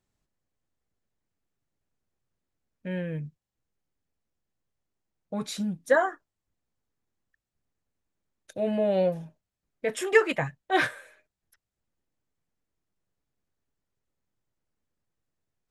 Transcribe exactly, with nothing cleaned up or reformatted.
음. 오, 진짜? 어머. 야, 충격이다.